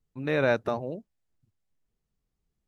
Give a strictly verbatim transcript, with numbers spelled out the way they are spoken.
सामने रहता हूँ,